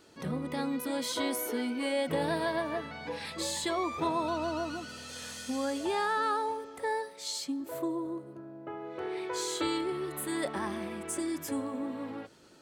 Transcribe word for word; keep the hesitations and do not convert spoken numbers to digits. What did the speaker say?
都当作是岁月的收获。我要的幸福是自爱自足，